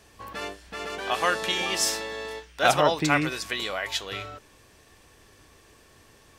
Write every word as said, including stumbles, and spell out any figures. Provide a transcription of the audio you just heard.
A heart piece. That's about all the time for this video, actually.